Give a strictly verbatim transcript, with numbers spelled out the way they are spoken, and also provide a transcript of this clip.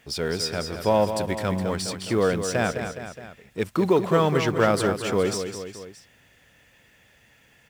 Browsers have evolved to become more secure and savvy. If Google Chrome is your browser of choice,